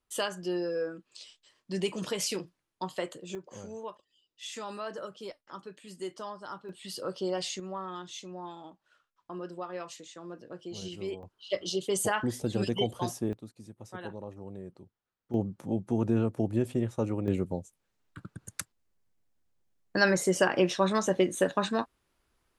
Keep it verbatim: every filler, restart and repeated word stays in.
sas de, de décompression, en fait. Je cours, ouais. Je suis en mode, ok, un peu plus détente, un peu plus, ok, là, je suis moins, je suis moins en, en mode warrior, je, je suis en mode, ok, Ouais, j'y je vais, vois. j'ai j'ai fait Pour ça, plus, je c'est-à-dire me détends. décompresser tout ce qui s'est passé Voilà. pendant la journée et tout. Pour, pour, pour déjà, pour bien finir sa journée, je pense. Non, mais c'est ça. Et franchement, ça fait, ça, franchement,